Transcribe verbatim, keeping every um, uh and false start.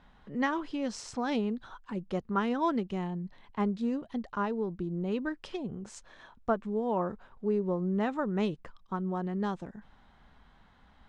Now he is slain, I get my own again, and you and I will be neighbor kings, but war we will never make on one another."